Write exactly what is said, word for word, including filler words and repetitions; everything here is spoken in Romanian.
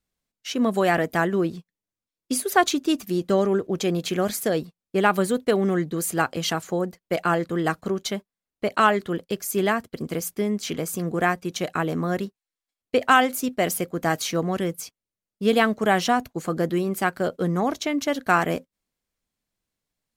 și mă voi arăta lui. Iisus a citit viitorul ucenicilor săi. El a văzut pe unul dus la eșafod, pe altul la cruce, pe altul exilat printre stâncile singuratice ale mării, pe alții persecutați și omorâți. El i-a încurajat cu făgăduința că în orice încercare